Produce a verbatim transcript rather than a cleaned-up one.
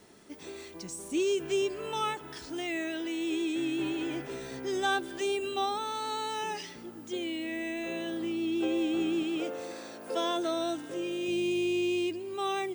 to see thee more clearly, love thee more dearly, follow thee more